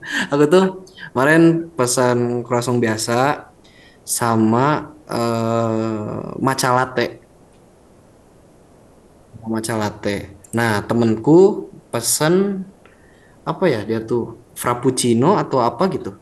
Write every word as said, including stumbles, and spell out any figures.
Aku tuh kemarin pesan croissant biasa sama eh, matcha latte, matcha latte. Nah, temenku pesen apa ya dia tuh frappuccino atau apa gitu.